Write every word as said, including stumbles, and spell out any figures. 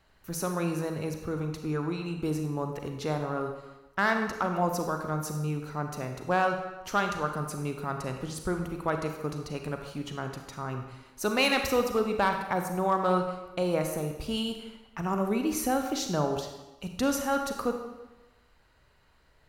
for some reason is proving to be a really busy month in general, and I'm also working on some new content. Well, trying to work on some new content, which has proven to be quite difficult and taken up a huge amount of time. So main episodes will be back as normal ASAP. And on a really selfish note, it does help to cut